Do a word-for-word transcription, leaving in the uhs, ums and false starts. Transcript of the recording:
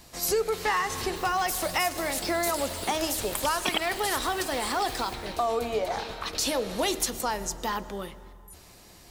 Super fast, can fly like forever and carry almost anything. Flies like an airplane and hovers like a helicopter. Oh, yeah. I can't wait to fly this bad boy.